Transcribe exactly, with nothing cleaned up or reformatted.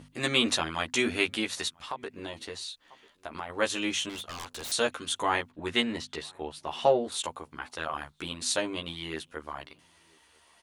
In the meantime, I do here give this public notice that my resolutions are to circumscribe within this discourse the whole stock of matter I have been so many years providing.